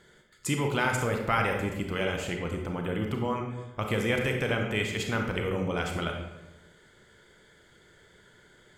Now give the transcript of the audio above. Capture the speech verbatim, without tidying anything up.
Cibok László egy párját ritkító jelenség volt itt a magyar YouTube-on, aki az értékteremtés és nem pedig a rombolás mellett